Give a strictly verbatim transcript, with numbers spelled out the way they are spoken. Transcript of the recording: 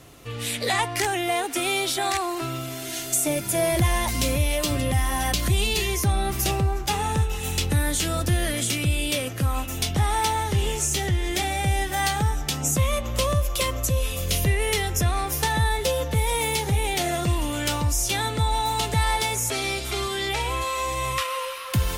La colère des gens, c'était l'année où la prison tomba. Un jour de juillet quand Paris se leva. Ces pauvres captifs furent enfin libérés, où l'ancien monde allait s'écrouler.